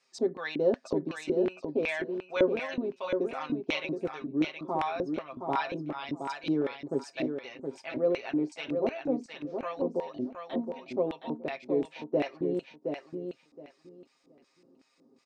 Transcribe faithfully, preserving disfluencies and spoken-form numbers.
integrative obesity care, where really we focus on getting to the root cause from a body, mind, spirit perspective, and really understand what are those controllable and uncontrollable factors that lead that lead that lead